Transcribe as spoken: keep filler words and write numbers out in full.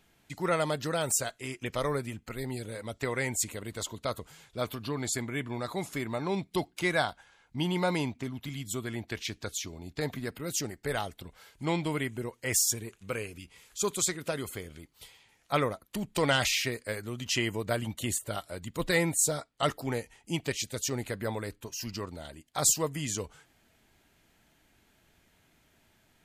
Sicura la maggioranza, e le parole del premier Matteo Renzi che avrete ascoltato l'altro giorno sembrerebbero una conferma, non toccherà minimamente l'utilizzo delle intercettazioni. I tempi di approvazione peraltro non dovrebbero essere brevi. Sottosegretario Ferri, allora tutto nasce, eh, lo dicevo, dall'inchiesta eh, di Potenza, alcune intercettazioni che abbiamo letto sui giornali. A suo avviso